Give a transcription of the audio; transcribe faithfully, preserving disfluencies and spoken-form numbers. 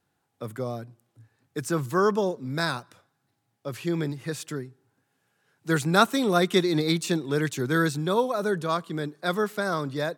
of God. It's a verbal map of human history. There's nothing like it in ancient literature. There is no other document ever found yet